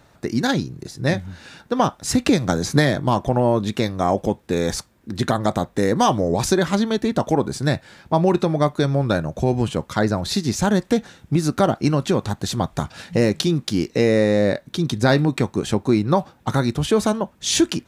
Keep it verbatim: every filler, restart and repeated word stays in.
っていないんですね。うん、でまあ世間がですね、まあ、この事件が起こって時間が経ってまあもう忘れ始めていた頃ですね、まあ、森友学園問題の公文書改ざんを指示されて自ら命を絶ってしまった、えー、近畿、えー、近畿財務局職員の赤木俊夫さんの手記